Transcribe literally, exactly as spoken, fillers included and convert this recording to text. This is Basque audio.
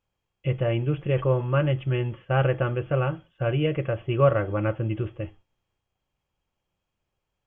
Eta industriako management zaharretan bezala, sariak eta zigorrak banatzen dituzte.